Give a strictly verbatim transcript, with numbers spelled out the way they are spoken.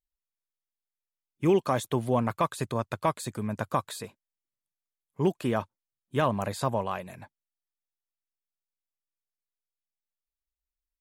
Julkaistu vuonna kaksituhattakaksikymmentäkaksi. Lukija Jalmari Savolainen.